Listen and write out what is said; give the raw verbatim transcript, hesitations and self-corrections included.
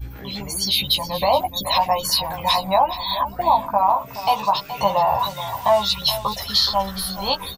Lucie Futur-Nobel, qui travaille sur l'uranium, ou encore Edward Teller, un juif autrichien exilé